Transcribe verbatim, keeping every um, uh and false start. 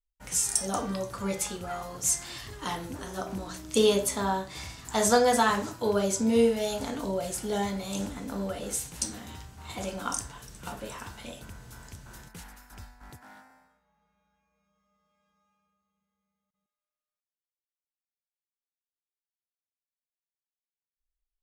A lot more gritty roles, um, a lot more theatre. As long as I'm always moving and always learning and always, you know, heading up, I'll be happy.